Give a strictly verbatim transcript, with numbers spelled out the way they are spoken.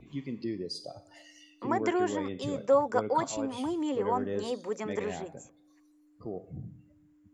Мы дружим, и долго очень мы миллион дней будем дружить.